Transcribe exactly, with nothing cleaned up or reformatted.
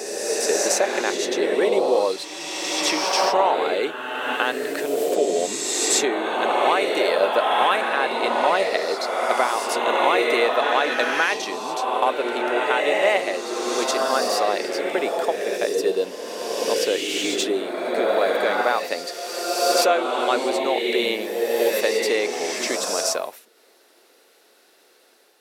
The second attitude really was to try and conform to an idea that I had in my head about an idea that I imagined other people had in their head, which in hindsight is a pretty complicated and not a hugely good way of going about things. So I was not being authentic or true to myself.